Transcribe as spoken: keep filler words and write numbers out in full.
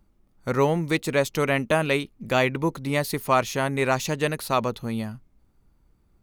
ਰੋਮ ਵਿੱਚ ਰੈਸਟੋਰੈਂਟਾਂ ਲਈ ਗਾਈਡਬੁੱਕ ਦੀਆਂ ਸਿਫ਼ਾਰਸ਼ਾਂ ਨਿਰਾਸ਼ਾਜਨਕ ਸਾਬਤ ਹੋਈਆਂ।